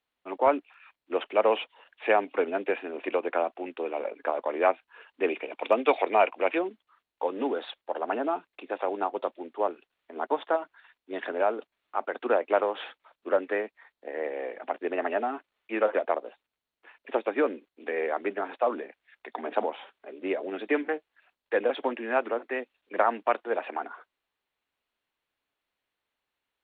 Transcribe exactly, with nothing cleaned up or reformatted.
Con lo cual, los claros sean predominantes en el cielo de cada punto de, la, de cada cualidad de Vizcaya. Por tanto, jornada de recuperación con nubes por la mañana, quizás alguna gota puntual en la costa y en general apertura de claros durante eh, a partir de media mañana y durante la tarde. Esta situación de ambiente más estable que comenzamos el día uno de septiembre tendrá su continuidad durante gran parte de la semana.